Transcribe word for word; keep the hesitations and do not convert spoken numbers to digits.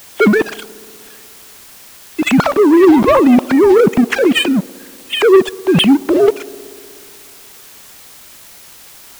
If you have a real value for your reputation, show it as you ought.